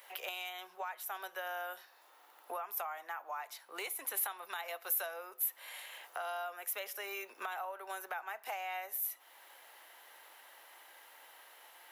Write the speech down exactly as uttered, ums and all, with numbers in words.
and watch some of the, well, I'm sorry, not watch, listen to some of my episodes, um, especially my older ones about my past.